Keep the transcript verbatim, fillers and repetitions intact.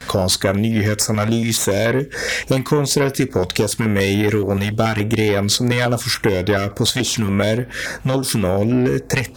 amerikanska nyhetsanalyser. En konservativ podcast med mig, Ronny Berggren, som ni alla får stödja på Swish-nummer noll sju noll tre